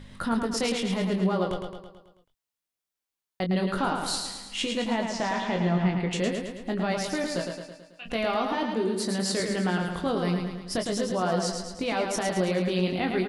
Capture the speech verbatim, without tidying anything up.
Compensation had been well up. Had no cuffs. She that had sat had no handkerchief, and vice versa. They all had boots and a certain amount of clothing, such as it was, the outside layer being in every